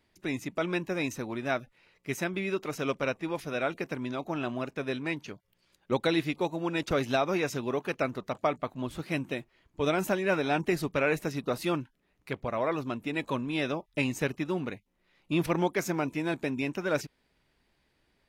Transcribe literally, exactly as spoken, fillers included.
principalmente de inseguridad, que se han vivido tras el operativo federal que terminó con la muerte del Mencho. Lo calificó como un hecho aislado y aseguró que tanto Tapalpa como su gente podrán salir adelante y superar esta situación, que por ahora los mantiene con miedo e incertidumbre. Informó que se mantiene al pendiente de la situación